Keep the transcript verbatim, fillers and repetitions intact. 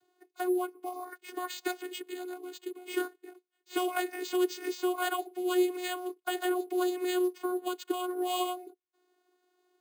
I want more trust. Stefan should be on that list too, sure. So I, so it's, so I don't blame him. I, I don't blame him for what's gone wrong.